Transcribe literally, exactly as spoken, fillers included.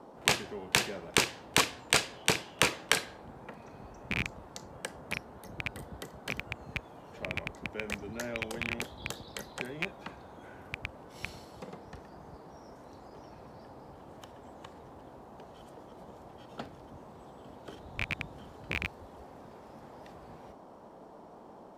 put it all together. Try not to bend the nail when you're doing it.